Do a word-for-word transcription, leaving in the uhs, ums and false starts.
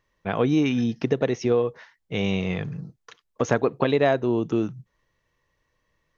Ah, oye, ¿y qué te pareció? eh, o sea, ¿cu- ¿cuál era tu, tu,